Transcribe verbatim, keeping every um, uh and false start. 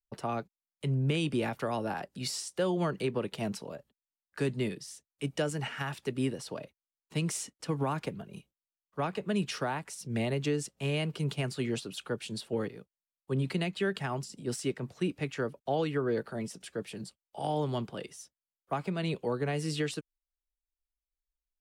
talk, and maybe after all that, you still weren't able to cancel it. Good news. It doesn't have to be this way. Thanks to Rocket Money. Rocket Money tracks, manages, and can cancel your subscriptions for you. When you connect your accounts, you'll see a complete picture of all your recurring subscriptions all in one place. Rocket Money organizes your subscriptions